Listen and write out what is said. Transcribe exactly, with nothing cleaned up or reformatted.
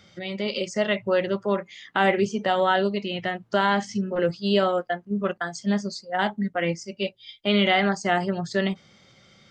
Realmente ese recuerdo por haber visitado algo que tiene tanta simbología o tanta importancia en la sociedad, me parece que genera demasiadas emociones.